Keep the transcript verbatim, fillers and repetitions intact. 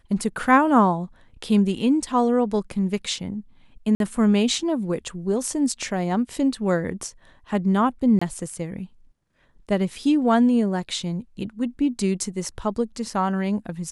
And to crown all came the intolerable conviction, in the formation of which Wilson's triumphant words had not been necessary, that if he won the election it would be due to this public dishonoring of his